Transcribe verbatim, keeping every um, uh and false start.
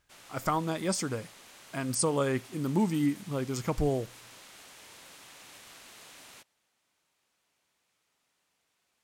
I found that yesterday. And so, like, in the movie, like, there's a couple